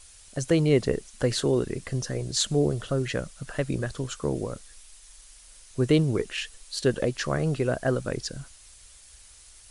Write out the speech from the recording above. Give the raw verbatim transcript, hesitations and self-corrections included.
As they neared it, they saw that it contained a small enclosure of heavy metal scrollwork, within which stood a triangular elevator.